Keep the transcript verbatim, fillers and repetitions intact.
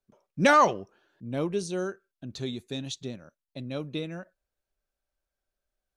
No! No dessert until you finish dinner. And no dinner